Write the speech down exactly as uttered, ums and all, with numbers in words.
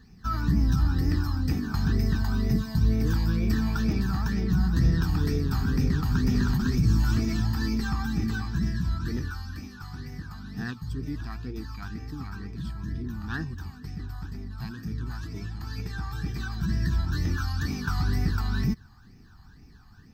এক যদি তাদের এই গাড়িতে আমাদের সঙ্গী না হতো তাহলে হয়তো আসতে